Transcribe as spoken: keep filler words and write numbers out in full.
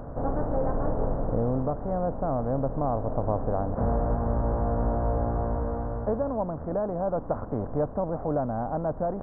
فقط ليلة فقط؟ والبقية ما سامع بهم بس ما أعرف التفاصيل عنه. إذن ومن خلال هذا التحقيق يتضح لنا أن تاريخ